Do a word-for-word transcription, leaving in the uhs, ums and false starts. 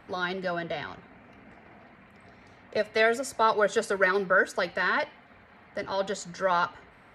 line going down. If there's a spot where it's just a round burst like that, then I'll just drop